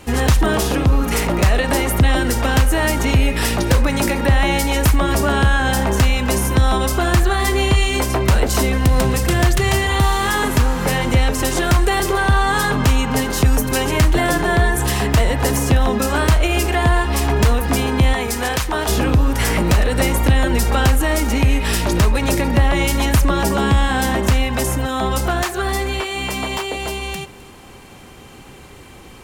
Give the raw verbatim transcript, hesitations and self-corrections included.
Наш маршрут, города и страны позади, чтобы никогда я не смогла тебе снова позвонить. Почему мы каждый раз, уходя, все жжем дотла? Видно, чувства не для нас, это все была игра. Вновь меняем наш маршрут, города и страны позади, чтобы никогда я не смогла тебе снова позвонить.